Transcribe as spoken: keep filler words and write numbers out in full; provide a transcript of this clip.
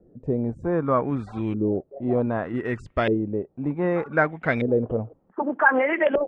thengiselwa uZulu yona iexpire like la kukhangela ini khona ukukhangelile lo